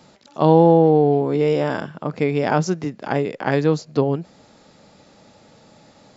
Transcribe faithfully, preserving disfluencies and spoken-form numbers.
Oh, yeah, yeah. Okay, okay. I also did. I I just don't.